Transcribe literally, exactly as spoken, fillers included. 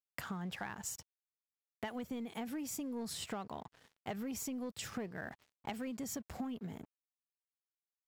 contrast. That within every single struggle, every single trigger, every disappointment,